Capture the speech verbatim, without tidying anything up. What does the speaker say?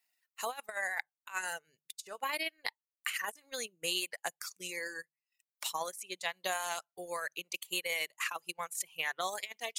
However, um, Joe Biden hasn't really made a clear policy agenda or indicated how he wants to handle anti-trade